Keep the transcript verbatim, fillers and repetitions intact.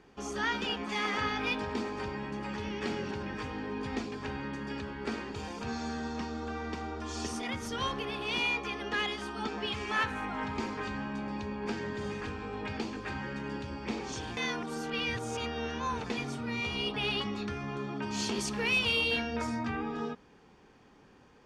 Screams.